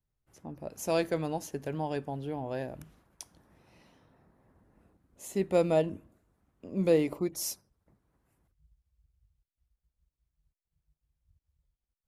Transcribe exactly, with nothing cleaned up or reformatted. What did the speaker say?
Sympa. C'est vrai que maintenant c'est tellement répandu en vrai. euh, C'est pas mal. Bah écoute.